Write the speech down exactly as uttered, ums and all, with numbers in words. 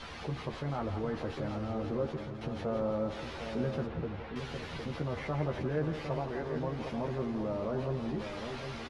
كنت خلصان على هوايتك. يعني انا دلوقتي انت اللي انت بتحبه ممكن ارشح لك لعبه طبعا غير مارفل رايفلز دي.